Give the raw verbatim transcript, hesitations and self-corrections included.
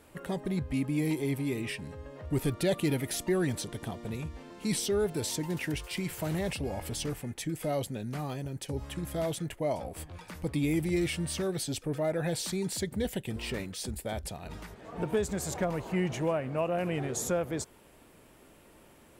Accompany B B A Aviation. With a decade of experience at the company, he served as Signature's chief financial officer from two thousand nine until two thousand twelve, but the aviation services provider has seen significant change since that time. The business has come a huge way, not only in its service